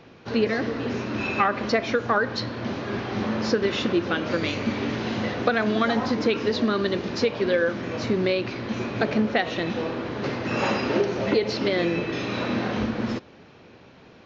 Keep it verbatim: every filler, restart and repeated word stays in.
Theater, architecture, art, so this should be fun for me. But I wanted to take this moment in particular to make a confession. It's been